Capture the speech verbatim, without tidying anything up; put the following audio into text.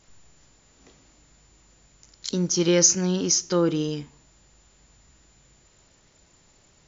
интересные истории